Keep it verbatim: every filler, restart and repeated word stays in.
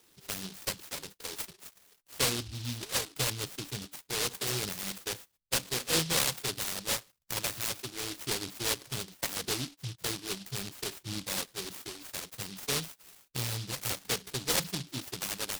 So do you assume that you can historically and answer that the overall survival of a hazard ratio is zero point five eight in favor of cancer, p-value zero point zero five. And uh, for progression-free survival, the